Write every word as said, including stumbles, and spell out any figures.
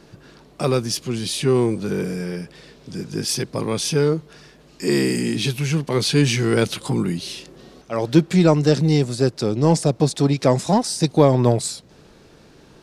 à la disposition de, de, de ses paroissiens et j'ai toujours pensé que je veux être comme lui. Alors depuis l'an dernier, vous êtes nonce apostolique en France. C'est quoi un nonce ?